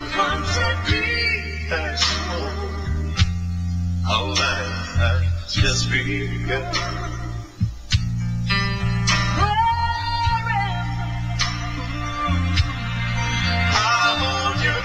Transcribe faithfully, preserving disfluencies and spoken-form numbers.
Our life has just begun.